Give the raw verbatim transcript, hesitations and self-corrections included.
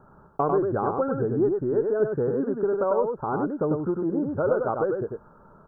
અમે જ્યાં પણ જઈએ છીએ ત્યાં શહેરી વિક્રેતાઓ સ્થાનિક સંસ્કૃતિની ઝલક આપે છે.